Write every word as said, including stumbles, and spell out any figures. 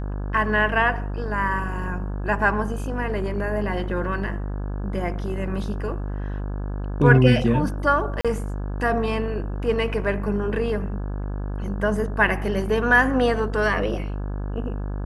a narrar la, la famosísima leyenda de la Llorona de aquí de México, porque Uy, ya. justo es también tiene que ver con un río. Entonces, para que les dé más miedo todavía.